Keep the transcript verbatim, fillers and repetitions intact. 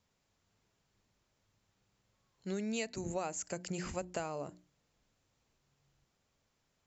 ну нету вас как не хватало